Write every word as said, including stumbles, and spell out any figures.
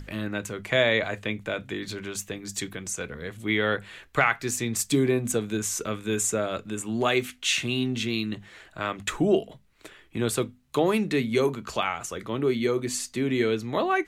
and that's okay. I think that these are just things to consider. If we are practicing students of this of this uh, this life-changing um, tool, you know, so going to yoga class, like going to a yoga studio, is more like